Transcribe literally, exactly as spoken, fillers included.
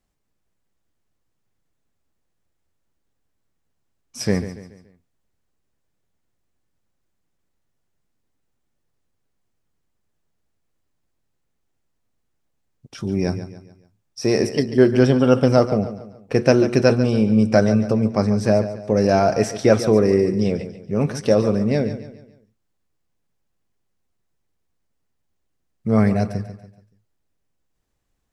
Sí, su vida. Sí, es que yo, yo siempre lo he pensado como, ¿qué tal, qué tal mi, mi talento, mi pasión sea por allá esquiar sobre nieve? Yo nunca he esquiado sobre nieve, imagínate.